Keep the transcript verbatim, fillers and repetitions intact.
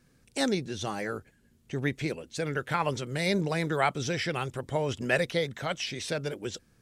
and the desire to repeal it. Senator Collins of Maine blamed her opposition on proposed Medicaid cuts. She said that it was